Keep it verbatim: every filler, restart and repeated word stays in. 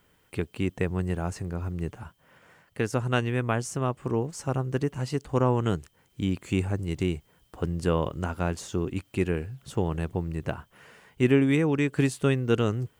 겪기 때문이라 생각합니다. 그래서 하나님의 말씀 앞으로 사람들이 다시 돌아오는 이 귀한 일이 번져 나갈 수 있기를 소원해 봅니다. 이를 위해 우리 그리스도인들은